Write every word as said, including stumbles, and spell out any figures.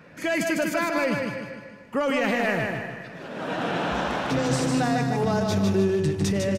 Case to the family, grow your hair. Just like what you alluded to.